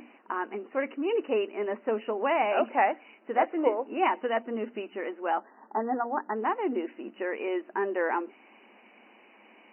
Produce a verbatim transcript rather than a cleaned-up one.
um, and sort of communicate in a social way. Okay. So that's, that's a cool. new, yeah, so that's a new feature as well. And then a, another new feature is under um,